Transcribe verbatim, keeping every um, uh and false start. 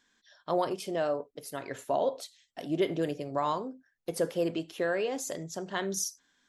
I want you to know it's not your fault. You didn't do anything wrong. It's okay to be curious. And sometimes